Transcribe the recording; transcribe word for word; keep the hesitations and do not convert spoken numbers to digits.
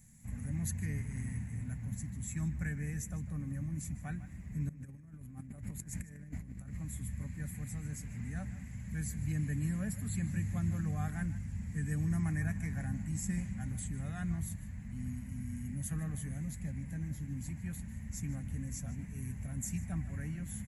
Recordemos que eh, la Constitución prevé esta autonomía municipal en donde uno de los mandatos es que deben contar con sus propias fuerzas de seguridad. Entonces, bienvenido esto, siempre y cuando lo hagan eh, de una manera que garantice a los ciudadanos y, y no solo a los ciudadanos que habitan en sus municipios, sino a quienes eh, transitan por ellos.